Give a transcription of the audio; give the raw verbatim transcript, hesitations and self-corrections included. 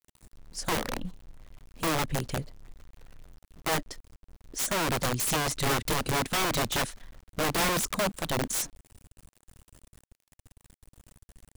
"Sorry," he repeated. "But somebody seems to have taken advantage of Madame's confidence."